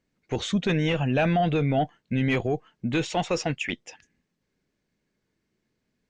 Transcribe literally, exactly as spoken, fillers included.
pour soutenir l'amendement numéro deux cent soixante-huit.